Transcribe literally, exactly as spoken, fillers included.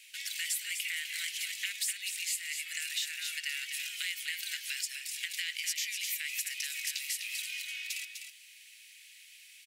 The best I can, I can absolutely say without a shadow of a doubt, I have never been better, and that is truly thanks to Duncan.